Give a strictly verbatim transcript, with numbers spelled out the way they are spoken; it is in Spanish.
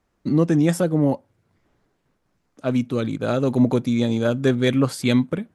no tenía esa como habitualidad o como cotidianidad de verlo siempre.